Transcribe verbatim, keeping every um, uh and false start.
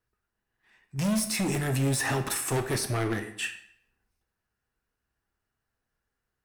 These two interviews helped focus my rage.